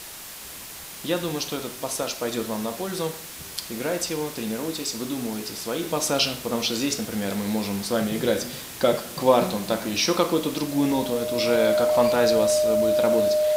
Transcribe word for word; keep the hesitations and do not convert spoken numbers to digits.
Я думаю, что этот пассаж пойдет вам на пользу. Играйте его, тренируйтесь, выдумывайте свои пассажи, потому что здесь, например, мы можем с вами играть как квартум, так и еще какую-то другую ноту, это уже как фантазия у вас будет работать.